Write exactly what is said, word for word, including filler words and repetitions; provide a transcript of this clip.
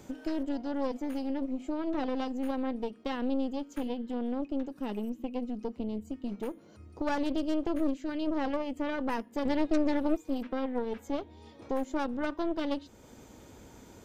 জুতো রয়েছে যেগুলো ভীষণ ভালো লাগছিল আমার দেখতে। আমি নিজের ছেলের জন্য কিন্তু খাদিমস থেকে জুতো কিনেছি কিটো, কোয়ালিটি কিন্তু ভীষণই ভালো। এছাড়াও বাচ্চাদেরও কিন্তু এরকম স্লিপার রয়েছে, তো সব রকম কালেকশন